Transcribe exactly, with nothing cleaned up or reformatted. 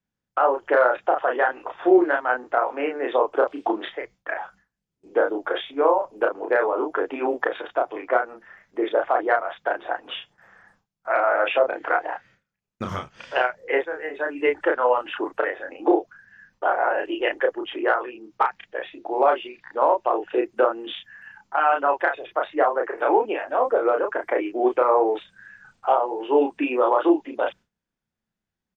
el que està fallant fonamentalment és el propi concepte d'educació, de model educatiu que s'està aplicant des de fa ja bastants anys. Uh, això d'entrada. Uh-huh. uh, és, és evident que no ens sorpresa ningú. Uh, diguem que potser hi ha l'impacte psicològic, no?, pel fet, doncs, en el cas especial de Catalunya, no?, que, bueno, que ha caigut els, els últim, les últimes